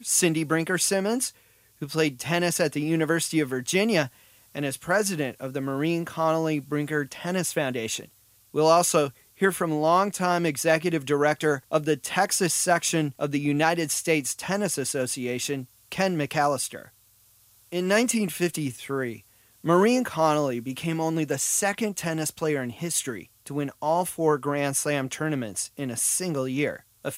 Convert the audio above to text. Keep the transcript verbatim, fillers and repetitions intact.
Cindy Brinker Simmons, who played tennis at the University of Virginia and is president of the Maureen Connolly Brinker Tennis Foundation. We'll also hear from longtime executive director of the Texas section of the United States Tennis Association, Ken McAllister. In nineteen fifty-three, Maureen Connolly became only the second tennis player in history to win all four Grand Slam tournaments in a single year, a